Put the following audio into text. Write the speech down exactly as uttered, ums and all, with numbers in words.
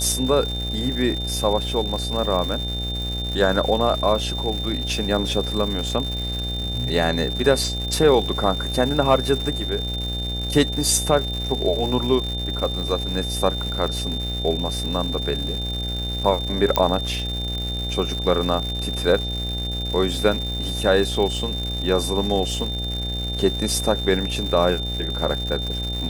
aslında iyi bir savaşçı olmasına rağmen, yani ona aşık olduğu için yanlış hatırlamıyorsam, yani biraz şey oldu kanka, kendini harcadı gibi. Catelyn Stark çok onurlu bir kadın zaten, Ned Stark'ın karısının olmasından da belli. Tam bir anaç, çocuklarına titrer. O yüzden hikayesi olsun, yazılımı olsun, Catelyn Stark benim için daha iyi bir karakterdir